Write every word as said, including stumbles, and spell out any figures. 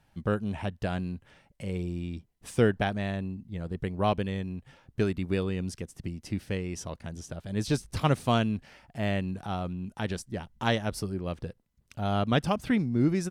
Burton had done a third Batman. You know, they bring Robin in. Billy D. Williams gets to be Two-Face, all kinds of stuff. And it's just a ton of fun. And um, I just, yeah, I absolutely loved it. Uh, my top three movies